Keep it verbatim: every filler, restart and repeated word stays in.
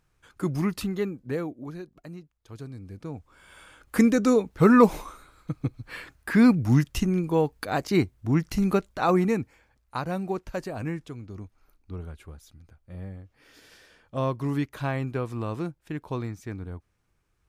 그 물을 튄 게 내 옷에 많이 젖었는데도 근데도 별로 그 물 튄 거까지 물 튄 거 따위는 아랑곳하지 않을 정도로 노래가 좋았습니다. 예. A Groovy Kind of Love, 필 콜린스의 노래였고